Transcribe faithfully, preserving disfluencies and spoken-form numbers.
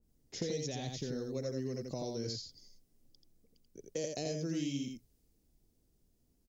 transaction or whatever you want to call this, every